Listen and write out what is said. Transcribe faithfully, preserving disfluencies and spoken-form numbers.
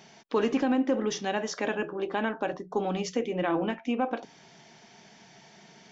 Políticament evolucionarà d'Esquerra Republicana al Partit Comunista i tindrà una activa participació.